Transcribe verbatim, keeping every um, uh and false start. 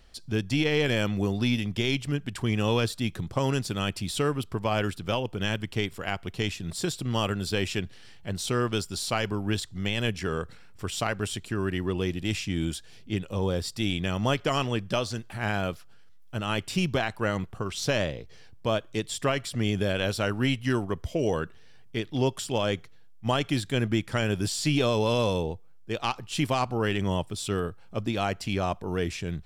The D A and M will lead engagement between O S D components and I T service providers, develop and advocate for application and system modernization, and serve as the cyber risk manager for cybersecurity-related issues in O S D. Now, Mike Donnelly doesn't have an I T background per se, but it strikes me that as I read your report, it looks like Mike is going to be kind of the C O O, the Chief Operating Officer of the I T operation